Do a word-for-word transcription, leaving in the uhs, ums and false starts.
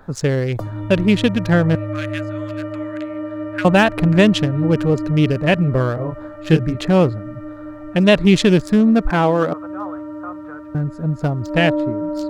necessary that he should determine by his own authority how that convention, which was to meet at Edinburgh, should be chosen, and that he should assume the power of annulling some judgments and some statutes,